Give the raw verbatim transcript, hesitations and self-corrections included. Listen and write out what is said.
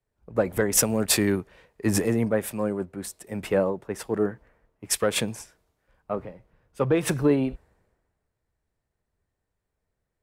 like very similar to, is anybody familiar with Boost M P L placeholder expressions? Okay, so basically,